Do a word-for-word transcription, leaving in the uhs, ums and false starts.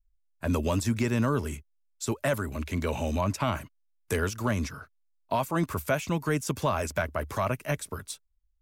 And the ones who get in early so everyone can go home on time. There's Grainger, offering professional-grade supplies backed by product experts